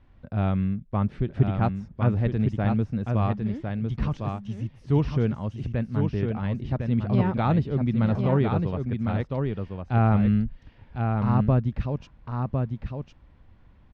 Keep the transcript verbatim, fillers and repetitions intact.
ähm, waren für, für die Katz. Ähm, also hätte nicht sein müssen. Es also war hätte nicht sein müssen. Die Couch war, die sieht so schön aus. Ich blende mal ein Bild ein. Ich habe sie nämlich auch noch gar nicht irgendwie in meiner Story oder sowas gezeigt. Ähm, aber die Couch, aber die Couch